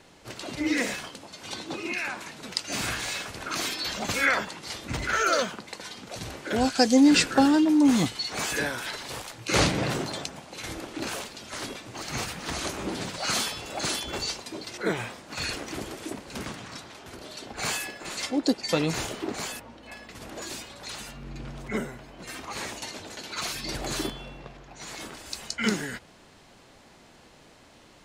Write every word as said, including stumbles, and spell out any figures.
Pô, cadê minha espada, mano? Puta que pariu.